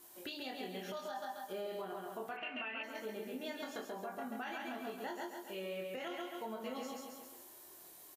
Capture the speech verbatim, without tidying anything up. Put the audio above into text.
Piña tiene rosas, eh, bueno, comparten varias, tiene pimientos, se comparten varias hojitas, eh, pero como te digo,